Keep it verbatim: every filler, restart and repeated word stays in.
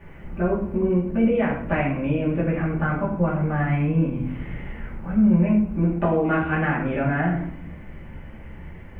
แล้วมึงไม่ได้อยากแต่งนี่มึงจะไปทำตามครอบครัวทำไมว่ามึงแม่งมึงโตมาขนาดนี้แล้วนะ